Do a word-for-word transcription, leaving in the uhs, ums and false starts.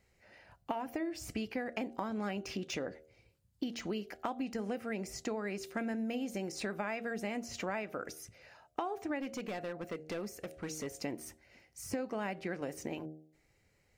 Author, speaker, and online teacher. Each week, I'll be delivering stories from amazing survivors and strivers, all threaded together with a dose of persistence. So glad you're listening.